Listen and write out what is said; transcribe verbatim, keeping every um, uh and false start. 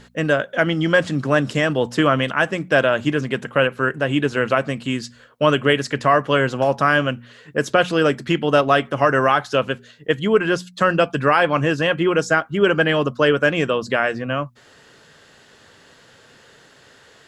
And uh, I mean, you mentioned Glenn Campbell too. I mean, I think that uh, he doesn't get the credit for that he deserves. I think he's one of the greatest guitar players of all time, and especially like the people that like the harder rock stuff. If if you would have just turned up the drive on his amp, he would have sound, he would have been able to play with any of those guys, you know.